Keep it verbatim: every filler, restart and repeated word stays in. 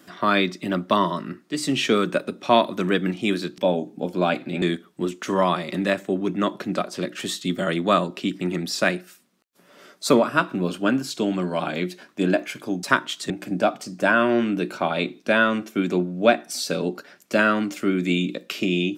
hide in a barn. This ensured that the part of the ribbon he was a bolt of lightning to was dry and therefore would not conduct electricity very well, keeping him safe. So what happened was, when the storm arrived, the electrical attached to him conducted down the kite, down through the wet silk, down through the key,